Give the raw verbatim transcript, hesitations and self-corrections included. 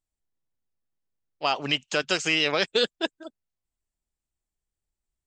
Wah, unik cocok sih emang.